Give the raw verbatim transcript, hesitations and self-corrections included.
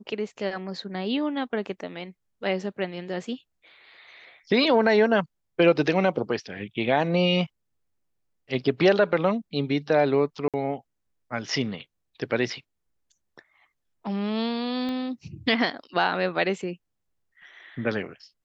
¿Quieres que hagamos una y una para que también vayas aprendiendo así? Sí, una y una, pero te tengo una propuesta. El que gane, el que pierda, perdón, invita al otro al cine. ¿Te parece? Mm, va, me parece. Dale, pues.